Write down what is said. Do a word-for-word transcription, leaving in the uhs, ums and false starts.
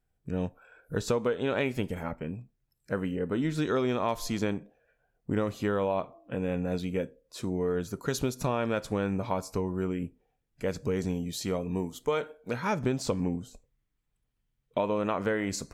you know, or so. But, you know, anything can happen every year. But usually early in the off season, we don't hear a lot. And then as we get towards the Christmas time, that's when the hot stove really gets blazing and you see all the moves. But there have been some moves, although they're not very